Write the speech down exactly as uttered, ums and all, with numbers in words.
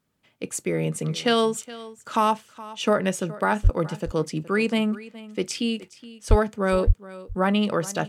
experiencing chills, cough, shortness of breath or difficulty breathing, fatigue, sore throat, runny or stuffy